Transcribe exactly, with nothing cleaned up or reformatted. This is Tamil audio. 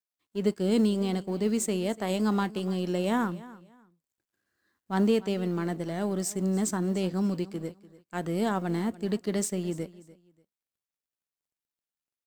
இதுக்கு நீங்க எனக்கு உதவி செய்ய தயங்க மாட்டீங்க இல்லையா? வந்தியத்தேவன் மனதுல ஒரு சின்ன சந்தேகம் உதிக்குது. அது அவனை திடுக்கிட செய்யுது.